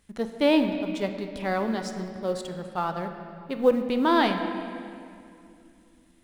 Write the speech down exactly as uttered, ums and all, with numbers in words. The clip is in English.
The thing, objected Carol, nestling close to her father. It wouldn't be mine.